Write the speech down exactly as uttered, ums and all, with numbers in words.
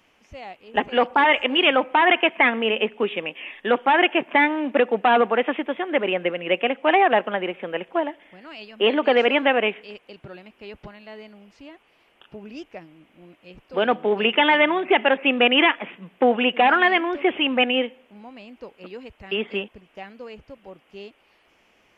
O sea, este, La, los padres, mire, los padres que están, mire, escúcheme, los padres que están preocupados por esa situación deberían de venir aquí a la escuela y hablar con la dirección de la escuela. Bueno, ellos es lo que deberían de haber hecho. El, el problema es que ellos ponen la denuncia, publican esto. Bueno, publican la denuncia, pero sin venir a... Publicaron momento, la denuncia sin venir. Un momento, ellos están sí, sí. explicando esto porque